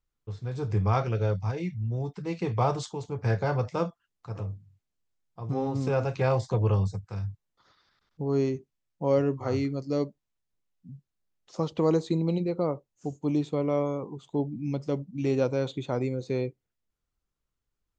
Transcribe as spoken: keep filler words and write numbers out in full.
उसने जो दिमाग लगाया भाई, मूतने के बाद उसको उसमें फेंका है, मतलब खत्म। अब वो उससे हम्म। ज्यादा क्या उसका बुरा हो सकता है। वही। और भाई हाँ। मतलब फर्स्ट वाले सीन में नहीं देखा, वो पुलिस वाला उसको मतलब ले जाता है उसकी शादी में से,